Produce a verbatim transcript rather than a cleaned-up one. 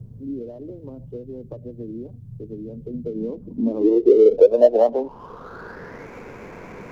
liberarles más que de patria querida, que serían treinta y dos, más luego que